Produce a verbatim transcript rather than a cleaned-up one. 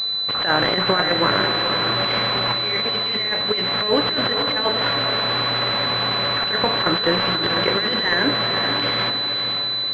So that is what I want. You're going to do that with both of the scalp circle punctures. So you just get rid of them.